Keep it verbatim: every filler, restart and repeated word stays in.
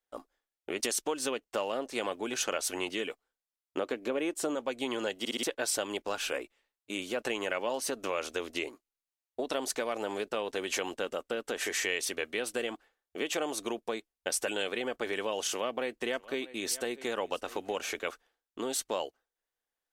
Ведь использовать талант я могу лишь раз в неделю. Но, как говорится, на богиню надейся, а сам не плашай. И я тренировался дважды в день. Утром с коварным Витаутовичем тет-а-тет, ощущая себя бездарем, вечером с группой, остальное время повелевал шваброй, тряпкой и стайкой роботов-уборщиков. Ну и спал.